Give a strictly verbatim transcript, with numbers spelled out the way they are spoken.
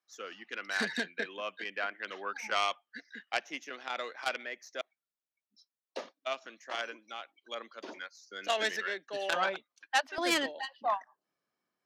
So you can imagine they love being down here in the workshop. I teach them how to how to make stuff and try to not let them cut the nests. It's always a good goal, right? That's really an essential.